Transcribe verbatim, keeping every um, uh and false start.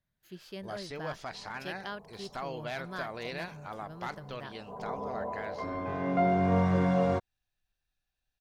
La seva façana està oberta a l'era a la part oriental de la casa.